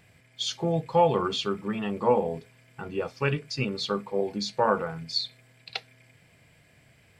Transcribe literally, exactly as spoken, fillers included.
School colors are green and gold, and the athletic teams are called the Spartans.